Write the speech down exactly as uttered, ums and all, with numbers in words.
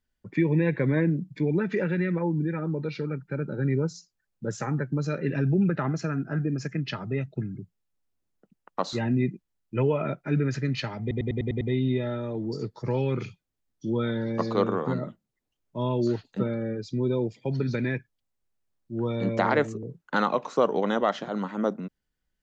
في اغنيه كمان، في والله في اغاني ياما قوي منير عام، ما اقدرش اقول لك ثلاث اغاني بس. بس عندك مثلا الالبوم بتاع مثلا قلب مساكن شعبيه كله، حصل. يعني اللي هو قلب مساكن شعبيه واقرار أقر. وفي، اه وفي أنت اسمه ده، وفي حب البنات و أنت عارف، أنا أكثر أغنية بعشقها لمحمد